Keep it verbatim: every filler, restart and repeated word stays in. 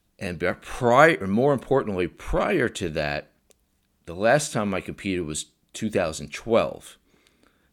And prior, more importantly, prior to that, the last time I competed was two thousand twelve.